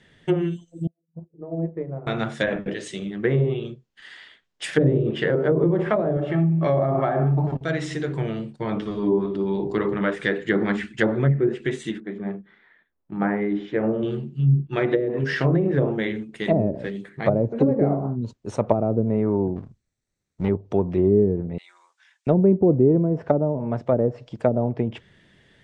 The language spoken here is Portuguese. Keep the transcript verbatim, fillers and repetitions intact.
Não entrei na, na febre, assim, é bem diferente. Eu, eu, eu vou te falar, eu achei um- a vibe um pouco parecida com, com a do, do Kuroko no Basket, de algumas, de algumas coisas específicas, né? Mas é um, um- uma ideia de um shonenzão mesmo que ele É, fez. Mas parece que é ele tem legal. um- essa parada meio, meio poder, meio. Não bem poder, mas cada um, mas parece que cada um tem, tipo,